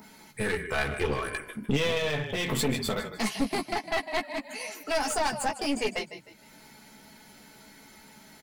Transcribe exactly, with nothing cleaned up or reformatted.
erittäin iloinen. Jee, yeah, ei kun sinisari. No saat säkin siitä.